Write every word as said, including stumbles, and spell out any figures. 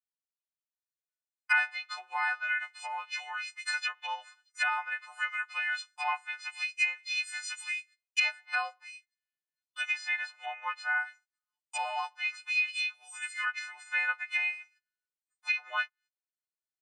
I think Kawhi Leonard and Paul George, because they're both dominant perimeter players, offensively and defensively, if healthy. Let me say this one more time. All things being equal, and if you're a true fan of the game, we want